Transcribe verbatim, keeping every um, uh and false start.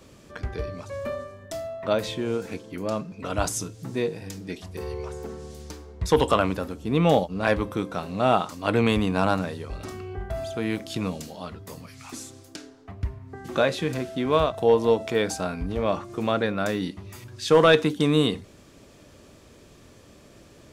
ています。外周壁はガラスでできています。外から見た時にも内部空間が丸見えにならないような、そういう機能もあると思います。外周壁は構造計算には含まれない、将来的に